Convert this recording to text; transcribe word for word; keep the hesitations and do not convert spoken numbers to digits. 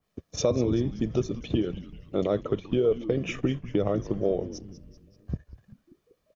Suddenly he disappeared, and I could hear a faint shriek behind the walls.